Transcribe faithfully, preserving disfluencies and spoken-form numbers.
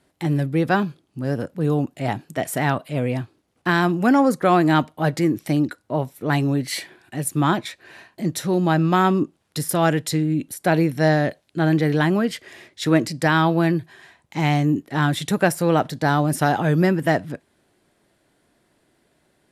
and the river, where we all, yeah, that's our area. Um, when I was growing up, I didn't think of language as much until my mum decided to study the Ngarrindjeri language. She went to Darwin and uh, she took us all up to Darwin. So I remember that